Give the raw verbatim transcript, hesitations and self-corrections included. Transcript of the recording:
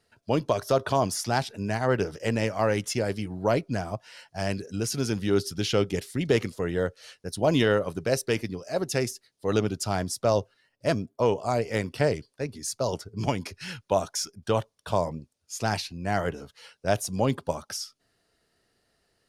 moinkbox.com slash narrative, N A R A T I V right now. And listeners and viewers to this show get free bacon for a year. That's one year of the best bacon you'll ever taste for a limited time. Spell M O I N K. Thank you. Spelled moinkbox.com slash narrative. That's Moinkbox.